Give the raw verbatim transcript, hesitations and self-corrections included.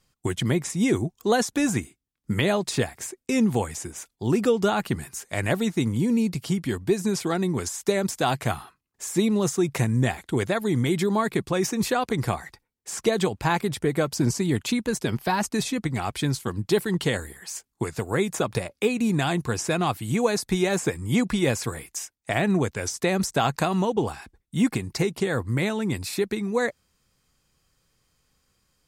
which makes you less busy. Mail checks, invoices, legal documents, and everything you need to keep your business running with Stamps dot com. Seamlessly connect with every major marketplace and shopping cart. Schedule package pickups and see your cheapest and fastest shipping options from different carriers, with rates up to eighty-nine percent off U S P S and U P S rates. And with the Stamps dot com mobile app, you can take care of mailing and shipping where